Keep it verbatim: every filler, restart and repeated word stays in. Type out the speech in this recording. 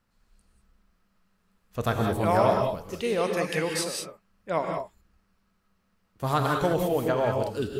För att han kommer från ja, garaget. Det är det jag tänker också. Ja. För han, han kommer från garaget ut